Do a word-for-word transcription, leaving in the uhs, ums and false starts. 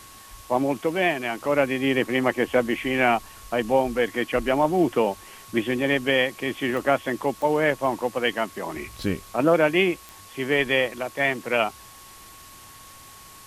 Va molto bene, ancora di dire prima che si avvicina ai bomber che ci abbiamo avuto, bisognerebbe che si giocasse in Coppa UEFA o in Coppa dei Campioni. Sì. Allora lì si vede la tempra